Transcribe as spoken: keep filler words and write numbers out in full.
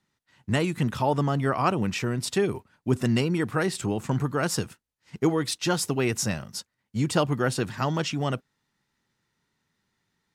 Now you can call them on your auto insurance too with the Name Your Price tool from Progressive. It works just the way it sounds. You tell Progressive how much you want to